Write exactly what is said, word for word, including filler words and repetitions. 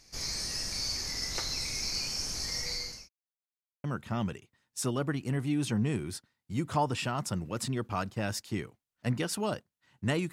Or comedy, celebrity interviews or news, you call the shots on what's in your podcast queue. And guess what? Now you